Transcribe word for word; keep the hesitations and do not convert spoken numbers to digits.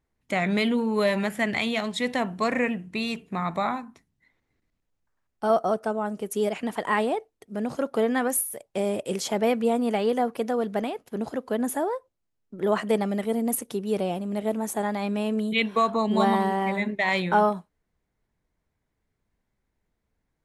تعملوا مثلا اي انشطة بره البيت مع بعض؟ اه اه طبعا كتير. احنا في الاعياد بنخرج كلنا، بس آه الشباب يعني العيله وكده والبنات بنخرج كلنا سوا لوحدنا من غير الناس الكبيره، يعني من غير مثلا عمامي غير بابا و وماما والكلام ده، ايوه. اه